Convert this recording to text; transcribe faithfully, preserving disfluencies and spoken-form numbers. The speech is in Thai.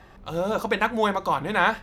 เออเขาเป็นนักมวยมาก่อนด้วยนะ